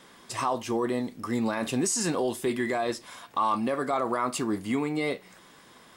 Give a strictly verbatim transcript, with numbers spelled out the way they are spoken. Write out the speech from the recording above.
Hal Jordan Green Lantern. This is an old figure, guys. Um, never got around to reviewing it.